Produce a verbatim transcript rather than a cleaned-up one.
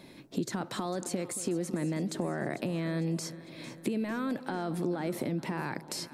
He taught politics. He was my mentor. And the amount of life impact